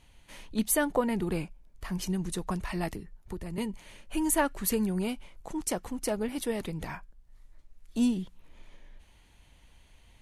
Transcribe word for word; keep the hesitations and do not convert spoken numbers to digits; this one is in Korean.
입상권의 노래, 당신은 무조건 발라드보다는 행사 구색용의 쿵짝쿵짝을 해줘야 된다. 이.